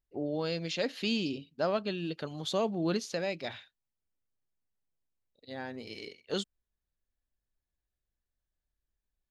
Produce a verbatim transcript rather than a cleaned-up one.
ومش عيب فيه، ده الراجل اللي كان مصاب ولسه راجع يعني.